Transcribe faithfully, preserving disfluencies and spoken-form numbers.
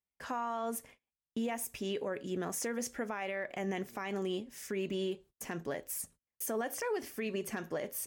calls, E S P or email service provider, and then finally freebie templates. So let's start with freebie templates.